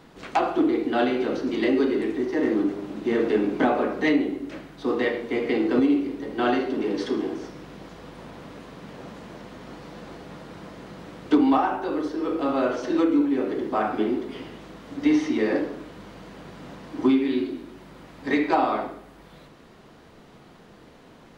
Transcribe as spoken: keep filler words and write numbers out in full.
up-to-date knowledge of Sindhi language and literature, and would give them proper training so that they can communicate that knowledge to their students. To mark our silver, our silver jubilee of the department, this year we will record